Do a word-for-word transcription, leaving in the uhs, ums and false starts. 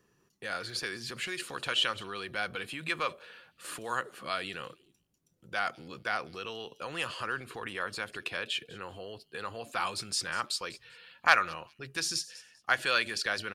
Yeah, I was gonna say, I'm sure these four touchdowns were really bad, but if you give up four, uh, you know, that that little, only one hundred forty yards after catch in a whole in a whole thousand snaps, like I don't know, like this is, I feel like this guy's been